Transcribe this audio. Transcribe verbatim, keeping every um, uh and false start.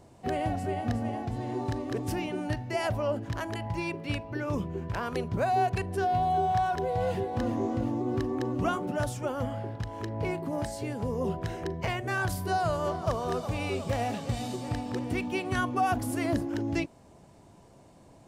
Between the devil and the deep, deep blue, I'm in purgatory. Wrong plus wrong equals you. End of story, yeah. We're ticking our boxes.